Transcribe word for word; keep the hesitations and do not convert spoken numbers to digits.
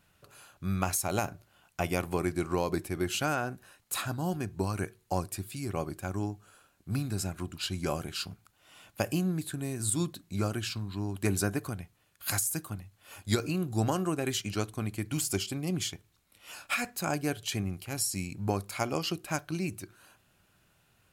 مثلا اگر وارد رابطه بشن تمام بار عاطفی رابطه رو میندازن رو دوش یارشون و این میتونه زود یارشون رو دلزده کنه، خسته کنه یا این گمان رو درش ایجاد کنه که دوست داشته نمیشه. حتی اگر چنین کسی با تلاش و تقلید